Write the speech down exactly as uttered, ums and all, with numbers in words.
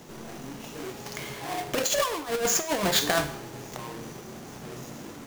почему мое солнышко?